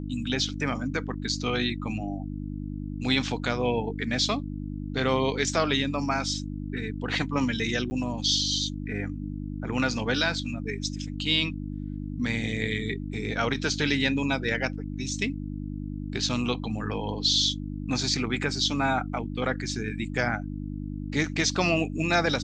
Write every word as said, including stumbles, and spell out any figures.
inglés últimamente porque estoy como muy enfocado en eso, pero he estado leyendo más, eh, por ejemplo, me leí algunos, eh, algunas novelas, una de Stephen King, me, eh, ahorita estoy leyendo una de Agatha Christie, que son lo, como los, no sé si lo ubicas, es una autora que se dedica, que, que es como una de las